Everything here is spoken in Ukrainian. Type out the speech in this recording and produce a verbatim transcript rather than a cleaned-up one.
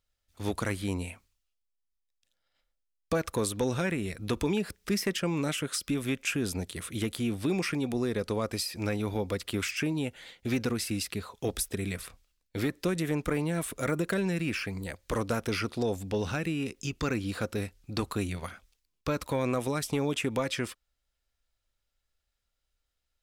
в Україні. Петко з Болгарії допоміг тисячам наших співвітчизників, які вимушені були рятуватись на його батьківщині від російських обстрілів. Відтоді він прийняв радикальне рішення продати житло в Болгарії і переїхати до Києва. Петко на власні очі бачив,